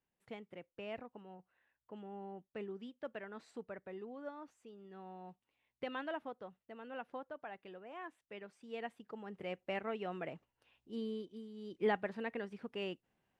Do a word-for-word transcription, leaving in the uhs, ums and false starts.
entre perro, como, como peludito, pero no súper peludo, sino... Te mando la foto, te mando la foto para que lo veas, pero sí era así como entre perro y hombre. Y, y la persona que nos dijo que